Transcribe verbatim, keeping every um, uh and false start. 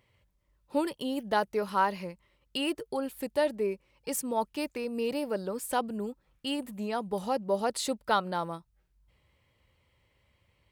ਹੁਣ ਈਦ ਦਾ ਤਿਉਹਾਰ ਹੈ, ਈਦ ਉਲ ਫਿਤਰ ਦੇ ਇਸ ਮੌਕੇ ਤੇ ਮੇਰੇ ਵੱਲੋਂ ਸਭ ਨੂੰ ਈਦ ਦੀਆਂ ਬਹੁਤ ਬਹੁਤ ਸ਼ੁਭਕਾਮਨਾਵਾਂ।